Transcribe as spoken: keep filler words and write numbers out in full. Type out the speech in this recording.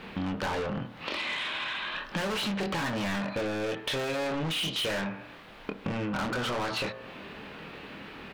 dają. No i właśnie pytanie, czy musicie angażować się